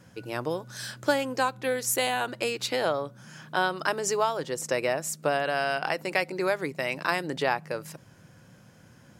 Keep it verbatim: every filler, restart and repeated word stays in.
Gamble, playing Doctor Sam H. Hill. Um, I'm a zoologist, I guess, but uh, I think I can do everything. I am the Jack of...